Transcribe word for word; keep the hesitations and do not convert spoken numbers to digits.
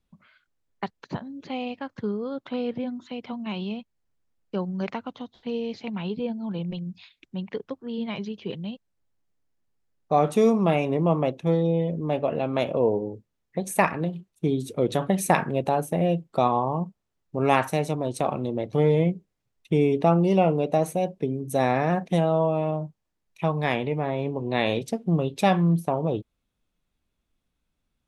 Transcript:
đặt sẵn xe các thứ, thuê riêng xe theo ngày ấy, kiểu người ta có cho thuê xe máy riêng không để mình mình tự túc đi lại di chuyển ấy. Có chứ mày, nếu mà mày thuê, mày gọi là mày ở khách sạn ấy, thì ở trong khách sạn người ta sẽ có một loạt xe cho mày chọn để mày thuê ấy. Thì tao nghĩ là người ta sẽ tính giá theo ờ, theo ngày đấy mày, một ngày chắc mấy trăm, sáu bảy